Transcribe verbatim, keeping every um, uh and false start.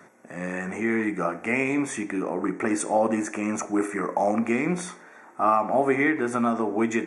And here you got games. You could replace all these games with your own games. Um, over here, there's another widget